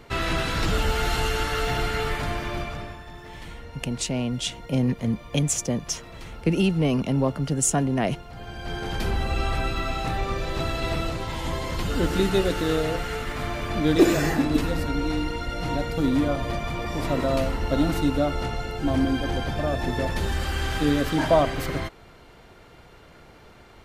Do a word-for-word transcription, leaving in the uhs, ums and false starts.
It can change in an instant. Good evening and welcome to the Sunday night. Italy ਦੇ ਵਿੱਚ ਜਿਹੜੀ major Singh ਦੀ death ਹੋਈ ਆ ਉਹ ਸਾਡਾ ਪਰਿਉਂ ਸੀਗਾ, ਮਾਮੇ ਦਾ ਪੁੱਤ ਭਰਾ ਸੀਗਾ ਤੇ ਅਸੀਂ ਭਾਰਤ ਸਰਕਾਰ